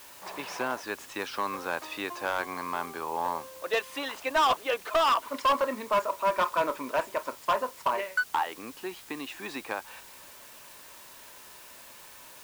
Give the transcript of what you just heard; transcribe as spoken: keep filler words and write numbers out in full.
Ich saß jetzt hier schon seit vier Tagen in meinem Büro. Und jetzt ziele ich genau auf Ihren Kopf! Und zwar unter dem Hinweis auf Paragraph dreihundertfünfunddreißig Absatz zwei Satz zwei. Eigentlich bin ich Physiker.